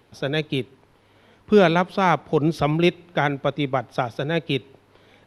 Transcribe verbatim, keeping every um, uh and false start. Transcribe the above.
ศาสนกิจเพื่อรับทราบผลสำลิดการปฏิบัติศาสนกิจ